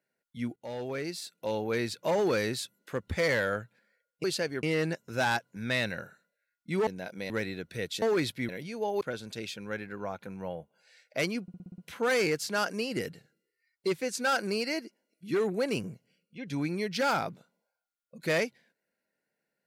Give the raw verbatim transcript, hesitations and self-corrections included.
You always, always, always prepare. Always have your in that manner. You are in that manner ready to pitch. Always be there. You always presentation ready to rock and roll. And you pray it's not needed. If it's not needed, you're winning. You're doing your job. Okay?